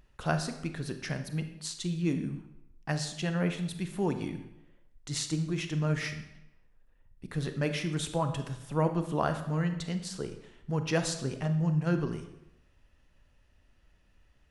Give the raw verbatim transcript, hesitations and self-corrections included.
Classic because it transmits to you, as generations before you, distinguished emotion, because it makes you respond to the throb of life more intensely, more justly, and more nobly.